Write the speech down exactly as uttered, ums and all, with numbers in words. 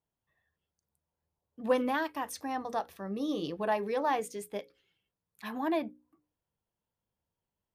When that got scrambled up for me, what I realized is that I wanted